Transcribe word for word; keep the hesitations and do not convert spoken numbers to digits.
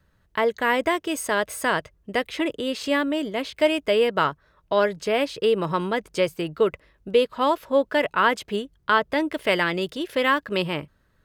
अल कायदा के साथ साथ दक्षिण एशिया में लश्कर ए तैयबा और जैश ए मोहम्मद जैसे गुट बेखौफ़ होकर आज भी आतंक फैलाने की फ़िराक में हैं।